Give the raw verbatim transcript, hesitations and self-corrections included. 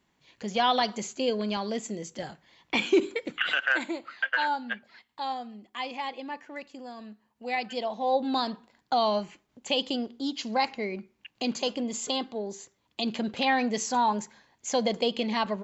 Because y'all like to steal when y'all listen to stuff. um, um, I had in my curriculum where I did a whole month of taking each record and taking the samples and comparing the songs so that they can have a